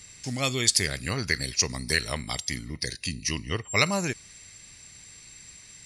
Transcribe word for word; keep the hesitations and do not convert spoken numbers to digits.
sumado este año al de Nelson Mandela, Martin Luther King junior o la madre